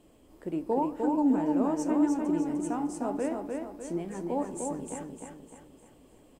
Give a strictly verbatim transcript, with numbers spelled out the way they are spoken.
그리고 한국말로 설명을 드리면서 수업을 진행하고 있습니다.